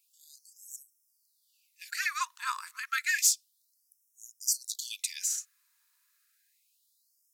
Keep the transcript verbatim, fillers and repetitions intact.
Okay, well, now I've made my guess. This was the Countess.